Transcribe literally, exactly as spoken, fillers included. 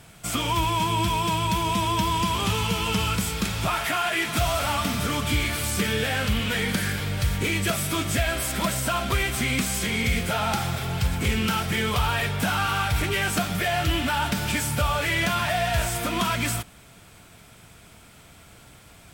Суд по коридорам других вселенных идет студент сквозь событий сито и напевает так незабвенно: история эст магистр.